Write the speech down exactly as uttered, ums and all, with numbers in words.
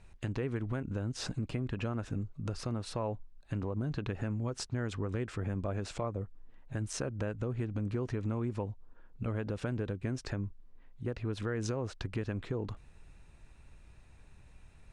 And David went thence, and came to Jonathan, the son of Saul, and lamented to him what snares were laid for him by his father, and said that though he had been guilty of no evil, nor had offended against him, yet he was very zealous to get him killed.